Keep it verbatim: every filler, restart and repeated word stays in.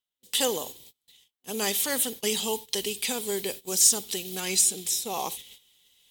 pillow, and I fervently hoped that he covered it with something nice and soft.